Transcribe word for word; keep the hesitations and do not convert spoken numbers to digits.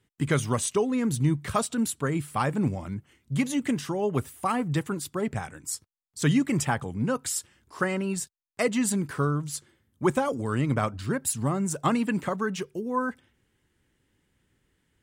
Because Rust-Oleum's new Custom Spray five in one gives you control with five different spray patterns, so you can tackle nooks, crannies, edges, and curves without worrying about drips, runs, uneven coverage, or